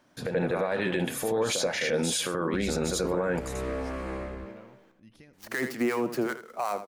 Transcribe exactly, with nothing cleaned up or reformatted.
has been divided into four sections for reasons of length. It's great to be able to uh,